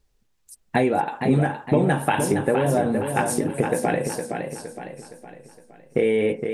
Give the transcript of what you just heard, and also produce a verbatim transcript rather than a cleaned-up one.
Ahí va, Ahí una, va, hay una, una va fácil, una te voy a dar fácil, te una voy a dar fácil, una ¿qué te fácil, ¿qué te parece? parece? ¿Qué te parece? ¿Qué te parece? Eh,